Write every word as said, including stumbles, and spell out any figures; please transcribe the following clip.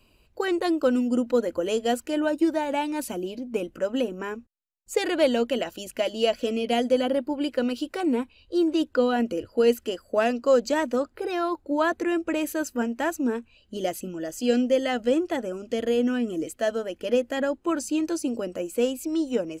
Cuentan con un grupo de colegas que lo ayudarán a salir del problema. Se reveló que la Fiscalía General de la República Mexicana indicó ante el juez que Juan Collado creó cuatro empresas fantasma y la simulación de la venta de un terreno en el estado de Querétaro por ciento cincuenta y seis millones